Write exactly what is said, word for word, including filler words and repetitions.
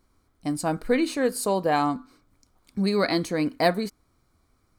And so I'm pretty sure it's sold out. We were entering every